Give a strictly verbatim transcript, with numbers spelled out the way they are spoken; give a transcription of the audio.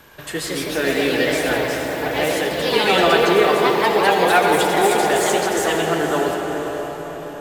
Electricity per unit stays. Okay, so to give you an idea of the average water, about six to seven hundred dollars